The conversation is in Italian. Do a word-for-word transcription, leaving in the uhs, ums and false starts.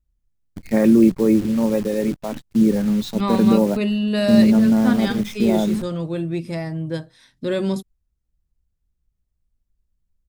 che lui poi il nove deve ripartire, non so No, per ma dove, quel, quindi in non, realtà non neanche io riuscirà. ci sono quel weekend. Dovremmo